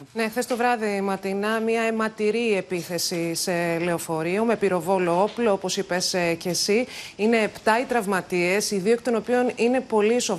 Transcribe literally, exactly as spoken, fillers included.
Ναι, χθες το βράδυ, Ματινά, μια αιματηρή επίθεση σε λεωφορείο με πυροβόλο όπλο, όπως είπες και εσύ. Είναι επτά οι τραυματίες, οι δύο εκ των οποίων είναι πολύ σοβαροί.